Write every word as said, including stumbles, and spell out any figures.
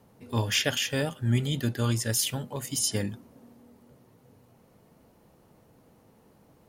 aux chercheurs munis d'autorisations officielles.